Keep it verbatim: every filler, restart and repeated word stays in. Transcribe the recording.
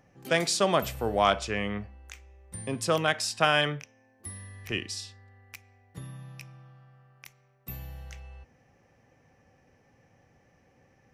Thanks so much for watching. Until next time, peace.